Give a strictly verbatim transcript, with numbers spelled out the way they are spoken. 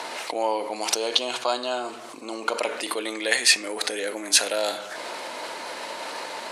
Como, como estoy aquí en España, nunca practico el inglés y sí me gustaría comenzar a